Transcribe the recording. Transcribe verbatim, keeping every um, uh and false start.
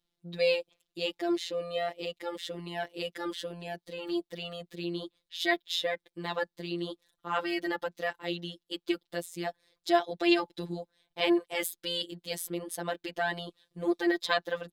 द्वे एकं शून्य एकं शून्य एकं शून्य त्रीणि त्रीणि त्रीणि षट् षट् नव त्रीणि आवेदनपत्र ऐ डी इत्युक्तस्य च उपयोक्तुः एन् एस् पी इत्यस्मिन् समर्पितानि नूतनछात्रवृत्ति